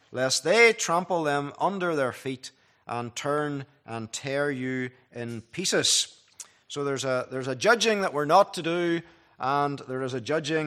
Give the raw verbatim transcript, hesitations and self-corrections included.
lest they trample them under their feet and turn and tear you in pieces. So there's a there's a judging that we're not to do, and there is a judging